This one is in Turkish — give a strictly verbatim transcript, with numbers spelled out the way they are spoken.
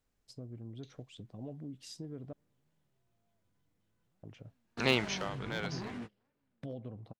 aslında birbirimize çok zıt ama bu ikisini birden bence. Neymiş abi, neresi? Bodrum.